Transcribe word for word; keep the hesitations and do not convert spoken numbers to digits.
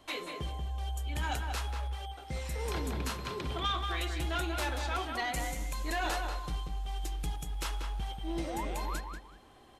Get up. Come on, Chris, you know you got a show today. Get up.